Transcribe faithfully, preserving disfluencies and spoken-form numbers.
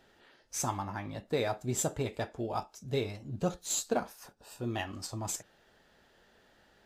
sammanhanget är att vissa pekar på att det är dödsstraff för män som har sex.